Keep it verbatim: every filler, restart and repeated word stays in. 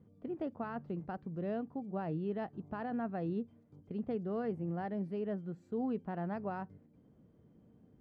trinta e quatro em Pato Branco, Guaíra e Paranavaí, trinta e dois em Laranjeiras do Sul e Paranaguá,